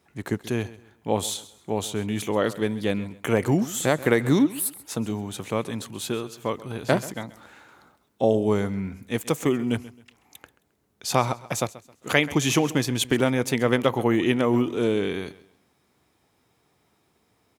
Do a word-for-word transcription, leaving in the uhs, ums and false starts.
Vi købte vores, vores nye slovakiske ven, Jan Gregus. Ja, Gregus. Som du så flot introducerede til folket her ja. sidste gang. Og øhm, efterfølgende, så altså rent positionsmæssigt med spillerne, jeg tænker, hvem der kunne ryge ind og ud. Øh,